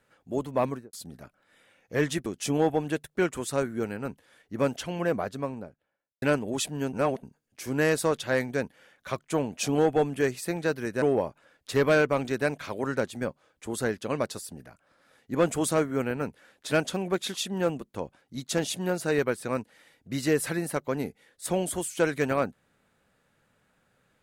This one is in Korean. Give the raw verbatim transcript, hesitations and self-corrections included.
모두 마무리됐습니다. 엘지부 중호범죄특별조사위원회는 이번 청문회 마지막 날 지난 오십 년간 준해에서 자행된 각종 중호범죄 희생자들에 대한 보호와 재발 방지에 대한 각오를 다지며 조사 일정을 마쳤습니다. 이번 조사위원회는 지난 천구백칠십 년부터 이천십 년 사이에 발생한 미제 살인사건이 성소수자를 겨냥한